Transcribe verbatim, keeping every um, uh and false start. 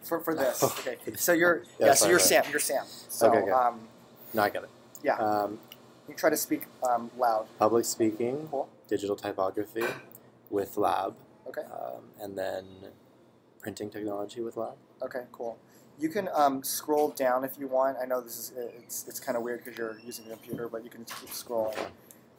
For for this. Okay. So you're yeah. yeah so you're right. Sam. You're Sam. So okay, okay. um. No, I get it. Yeah. Um. You try to speak um loud. Public speaking. Cool. Digital typography, with lab. Okay. Um, and then printing technology with lab. Okay. Cool. You can um, scroll down if you want. I know this is it's it's kind of weird because you're using a computer, but you can keep scrolling.